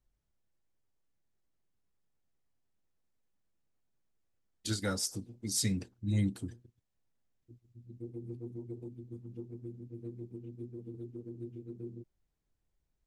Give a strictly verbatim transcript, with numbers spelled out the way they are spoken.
Desgasta, sim, muito.